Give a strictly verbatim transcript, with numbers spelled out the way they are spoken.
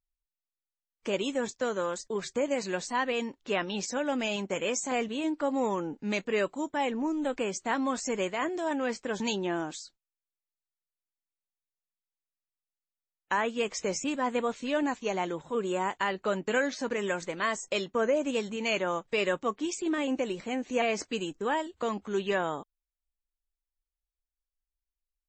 Queridos todos, ustedes lo saben, que a mí solo me interesa el bien común, me preocupa el mundo que estamos heredando a nuestros niños. Hay excesiva devoción hacia la lujuria, al control sobre los demás, el poder y el dinero, pero poquísima inteligencia espiritual, concluyó.